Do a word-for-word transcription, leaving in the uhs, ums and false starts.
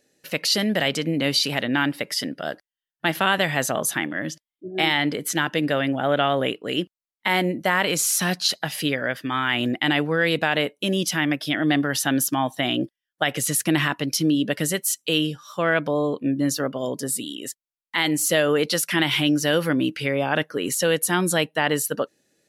fiction, but I didn't know she had a nonfiction book. My father has Alzheimer's, mm-hmm. and it's not been going well at all lately. And that is such a fear of mine. And I worry about it anytime I can't remember some small thing. Like, is this going to happen to me? Because it's a horrible, miserable disease. And so it just kind of hangs over me periodically. So it sounds like that is the book.